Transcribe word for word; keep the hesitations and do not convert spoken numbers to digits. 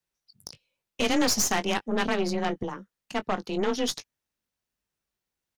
Era necessària una revisió del pla, que aporti nous instruments